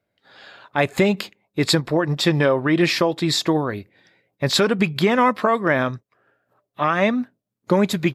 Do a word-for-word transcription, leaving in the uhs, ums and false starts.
I think it's important to know Rita Schulte's story. And so to begin our program, I'm going to begin